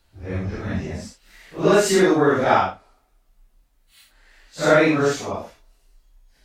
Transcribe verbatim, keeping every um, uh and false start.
Okay, with the Corinthians. Well, let's hear the word of God. Starting in verse twelve.